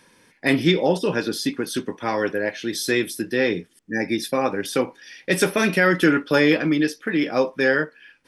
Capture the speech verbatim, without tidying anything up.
And he also has a secret superpower that actually saves the day, Maggie's father. So it's a fun character to play. I mean, it's pretty out there,